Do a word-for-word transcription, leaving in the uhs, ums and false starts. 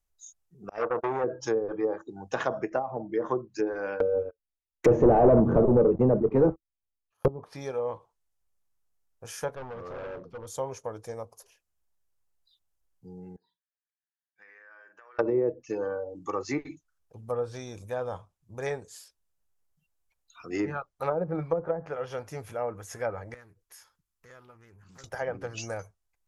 اللعيبه ديت المنتخب بتاعهم بياخد كاس العالم، خدوا مرتين قبل كده. خدوا كتير اه مش فاكر مرتين اكتر، بس هو مش مرتين اكتر. مم. هي الدولة ديت آه، البرازيل. البرازيل جدع برنس. حبيبي. يلا انا عارف ان الباك راحت للارجنتين في الاول، بس جدع جامد. يلا بينا، انت حاجه انت في دماغك.